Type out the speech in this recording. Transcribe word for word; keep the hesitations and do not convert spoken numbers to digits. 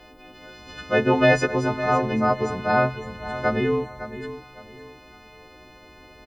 Vai ver o Messi aposentar, o Neymar aposentar, tá meio, tá meio...